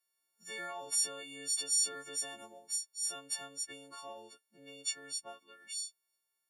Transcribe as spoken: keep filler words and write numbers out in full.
They're also used to serve as animals, sometimes being called nature's butlers.